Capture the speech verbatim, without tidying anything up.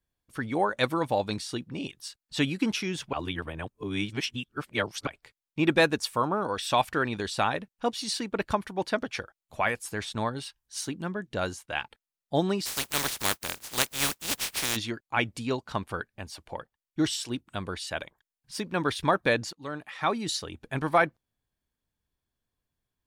for your ever-evolving sleep needs, so you can choose well. Need a bed that's firmer or softer on either side? Helps you sleep at a comfortable temperature. Quiets their snores? Sleep Number does that. Only Sleep Number smart beds let you each choose your ideal comfort and support, your Sleep Number setting. Sleep Number smart beds learn how you sleep and provide